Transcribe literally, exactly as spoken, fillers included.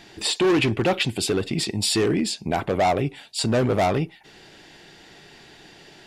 Storage and production facilities in Ceres, Napa Valley, Sonoma Valley,